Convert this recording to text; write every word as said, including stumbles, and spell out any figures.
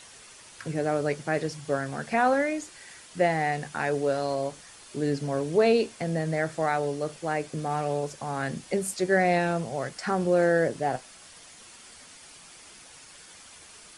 because I was like, if I just burn more calories, then I will lose more weight, and then therefore I will look like the models on Instagram or Tumblr that